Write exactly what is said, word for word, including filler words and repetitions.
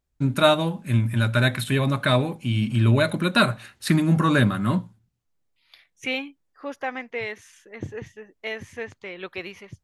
centrado en, en la tarea que estoy llevando a cabo y, y lo voy a completar sin ningún problema, ¿no? Sí, justamente es, es, es, es, este, lo que dices.